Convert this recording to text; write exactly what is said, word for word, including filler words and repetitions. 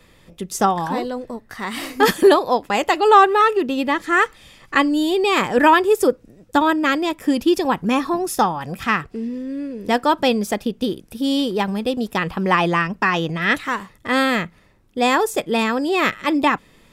จุดสอง ค่อยลงอกค่ะ ลงอกไปแต่ก็ร้อนมากอยู่ดีนะคะอันนี้เนี่ยร้อนที่สุดตอนนั้นเนี่ยคือที่จังหวัดแม่ฮ่องสอนค่ะแล้วก็เป็นสถิติที่ยังไม่ได้มีการทำลายล้างไปนะค่ะอ่าแล้วเสร็จแล้วเนี่ยอันดับ